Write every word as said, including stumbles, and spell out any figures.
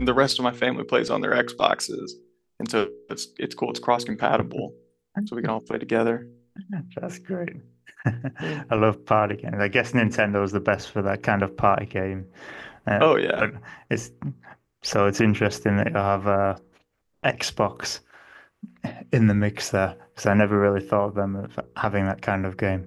the rest of my family plays on their Xboxes, and so it's it's cool. It's cross compatible, so we can all play together. That's great. I love party games. I guess Nintendo's the best for that kind of party game. Uh, oh yeah, it's so it's interesting that you have uh, Xbox in the mix there, because I never really thought of them as having that kind of game.